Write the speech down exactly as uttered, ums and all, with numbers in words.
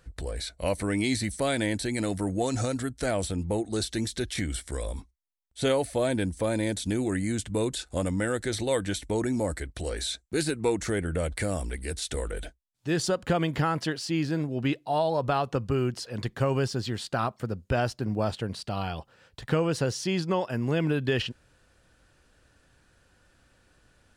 Place, offering easy financing and over one hundred thousand boat listings to choose from. Sell, find, and finance new or used boats on America's largest boating marketplace. Visit boat trader dot com to get started. This upcoming concert season will be all about the boots, and Tecovas is your stop for the best in Western style. Tecovas has seasonal and limited edition